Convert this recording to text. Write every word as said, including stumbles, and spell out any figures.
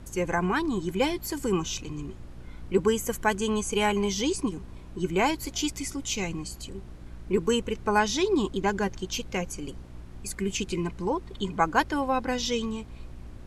в романе являются вымышленными. Любые совпадения с реальной жизнью являются чистой случайностью. Любые предположения и догадки читателей – исключительно плод их богатого воображения